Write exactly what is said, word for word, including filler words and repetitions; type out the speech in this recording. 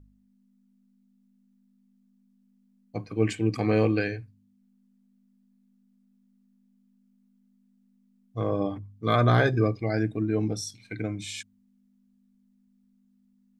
ما بتاكلش فول وطعمية ولا ايه؟ اه لا، انا عادي باكله عادي كل يوم، بس الفكرة مش